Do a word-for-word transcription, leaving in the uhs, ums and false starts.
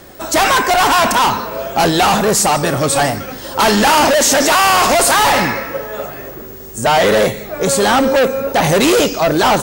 चमक रहा था। अल्लाह रे साबिर हुसैन, अल्लाह रे शजा हुसैन। जाहिर है इस्लाम को तहरीक और लाज